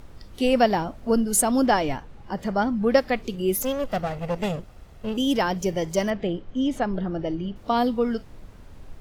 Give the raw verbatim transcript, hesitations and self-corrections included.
ಕೇವಲ ಒಂದು ಸಮುದಾಯ ಅಥವಾ ಬುಡಕಟ್ಟಿಗೆ ಸೀಮಿತವಾಗಿರದೆ ಇಡೀ ರಾಜ್ಯದ ಜನತೆ ಈ ಸಂಭ್ರಮದಲ್ಲಿ ಪಾಲ್ಗೊಳ್ಳುತ್ತಾರೆ.